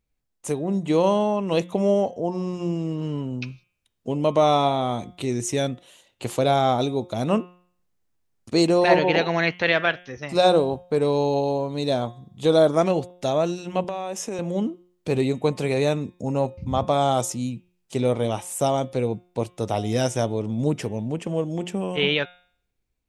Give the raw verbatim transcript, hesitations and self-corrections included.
Según yo, no es como un, un mapa que decían que fuera algo canon, Claro, que era pero como una historia aparte, sí. claro, pero mira, yo la verdad me gustaba el mapa ese de Moon, pero yo encuentro que habían unos mapas así que lo rebasaban, pero por totalidad, o sea, por mucho, por mucho, por Sí, mucho. yo